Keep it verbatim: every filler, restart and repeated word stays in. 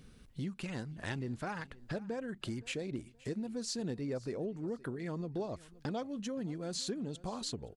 You can, and in fact, had better keep shady, in the vicinity of the old rookery on the bluff, and I will join you as soon as possible.